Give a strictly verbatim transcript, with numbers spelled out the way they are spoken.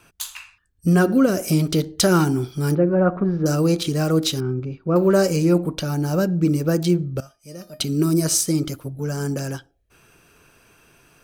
Nagula ente ttaano nga njagala kuzzaawo ekiraalo kyange wabula ey'okutaano ababbi ne bagibba era kati nnoonya ssente kugula ndala.